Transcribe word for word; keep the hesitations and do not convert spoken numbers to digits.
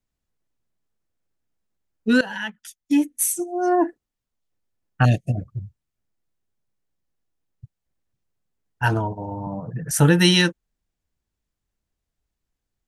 うわ、きつー。はい。あのーそれで言う、